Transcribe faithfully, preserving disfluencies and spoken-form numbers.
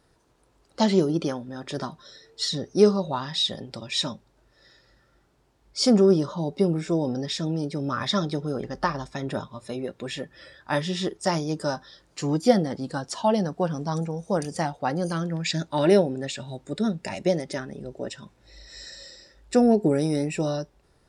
但是有一点我们要知道，是耶和华使人得胜。信主以后，并不是说我们的生命就马上就会有一个大的翻转和飞跃，不是，而是是在一个逐渐的一个操练的过程当中，或者是在环境当中神熬炼我们的时候不断改变的这样的一个过程。中国古人云说，